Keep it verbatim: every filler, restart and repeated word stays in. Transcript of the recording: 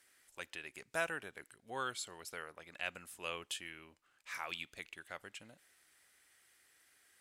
Like, did it get better? Did it get worse? Or was there like an ebb and flow to how you picked your coverage in it?